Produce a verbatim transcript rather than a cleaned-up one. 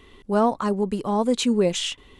Well, I will be all that you wish.